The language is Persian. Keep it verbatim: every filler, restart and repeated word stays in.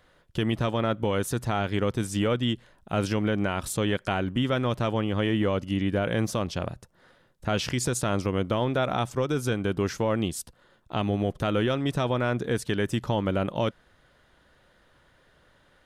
که میتواند باعث تغییرات زیادی از جمله نقص‌های قلبی و ناتوانی‌های یادگیری در انسان شود. تشخیص سندرم داون در افراد زنده دشوار نیست، اما مبتلایان میتوانند اسکلتی کاملا عادی